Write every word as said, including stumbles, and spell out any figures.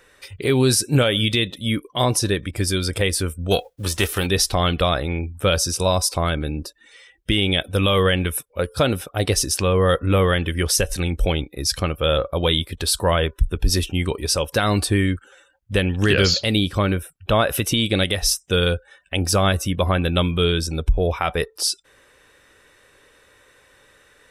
It was, no, you did, you answered it because it was a case of what was different this time dieting versus last time, and being at the lower end of, uh, kind of, I guess it's lower lower end of your settling point is kind of a, a way you could describe the position you got yourself down to, then rid yes. of any kind of diet fatigue and I guess the anxiety behind the numbers and the poor habits.